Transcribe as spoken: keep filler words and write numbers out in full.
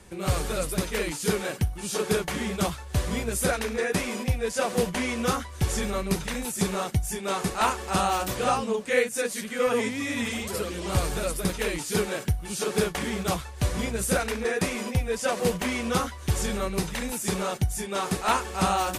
Des në kej qëne, kushët e bina Nine senin e ri, nine qa po bina Sina nuk din, sina, sina, a, a Kall nuk kejt se që kjo hitiri Qënina des në kej qëne, kushët e bina Nine senin e ri, nine qa po bina Sina nuk din, sina, sina, a, a